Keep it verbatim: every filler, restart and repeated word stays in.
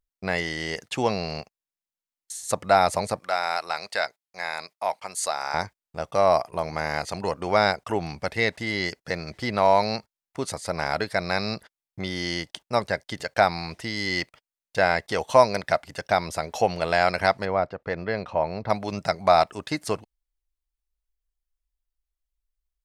ในช่วงสัปดาห์สองสัปดาห์หลังจากงานออกพรรษาแล้วก็ลองมาสำรวจดูว่ากลุ่มประเทศที่เป็นพี่น้องพุทธศาสนาด้วยกันนั้นมีนอกจากกิจกรรมที่จะเกี่ยวข้องกันกับกิจกรรมสังคมกันแล้วนะครับไม่ว่าจะเป็นเรื่องของทำบุญตักบาตรอุทิศส่วน